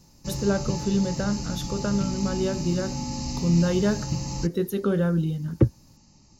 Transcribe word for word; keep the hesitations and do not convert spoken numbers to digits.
Bestelako filmetan askotan animaliak dira kondairak betetzeko erabilienak.